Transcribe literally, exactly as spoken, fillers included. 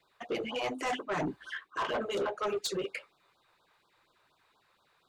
erbyn hen dderwen ar ymyl y goedwig.